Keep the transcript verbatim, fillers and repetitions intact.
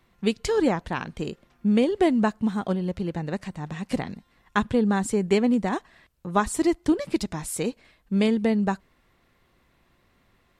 Victoria ප්‍රාන්තයේ Melbourne බක්මහ ඔලුල පිළිබඳව කතා බහ කරන්න. අප්‍රේල් මාසයේ දෙවනිදා වසර තුනකට පස්සේ මෙල්බන් බක්